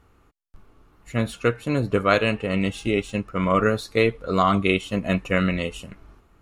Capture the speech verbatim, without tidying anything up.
Transcription is divided into initiation, promoter escape, elongation, and termination.